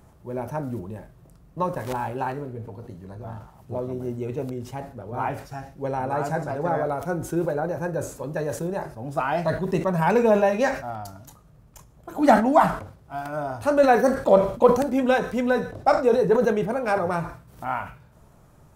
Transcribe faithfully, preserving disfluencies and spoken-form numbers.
เวลาท่านอยู่เนี่ยนอกจากไลน์ไลน์ที่มันเป็นปกติอยู่แล้วใช่ไหมเราเดี๋ยวจะมีแชทแบบว่าเวลาไลน์แชทหมายถึงว่าเวลาท่านซื้อไปแล้วเนี่ยท่านจะสนใจจะซื้อเนี่ยสงสัยแต่กูติดปัญหาเหลือเกินอะไรเงี้ยกูอยากรู้อ่ะท่านเป็นอะไรท่านกดกดท่านพิมพ์เลยพิมพ์เลยแป๊บเดียวเนี่ยเดี๋ยวมันจะมีพนักงานออกมา